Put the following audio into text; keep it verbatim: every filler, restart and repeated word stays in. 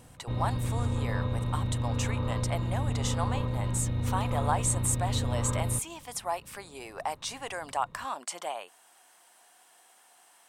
to one full year with optimal treatment and no additional maintenance. Find a licensed specialist and see if it's right for you at Juvederm dot com today.